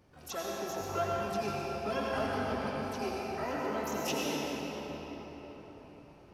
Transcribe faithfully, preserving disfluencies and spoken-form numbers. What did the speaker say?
channel को subscribe कीजिए, bell icon पर क्लिक कीजिए और नोटिफिकेशन